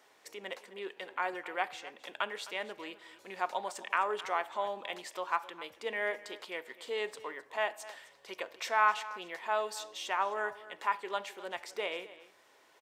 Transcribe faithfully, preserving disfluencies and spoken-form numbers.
sixty minute commute in either direction, and understandably, when you have almost an hour's drive home and you still have to make dinner, take care of your kids or your pets, take out the trash, clean your house, shower, and pack your lunch for the next day,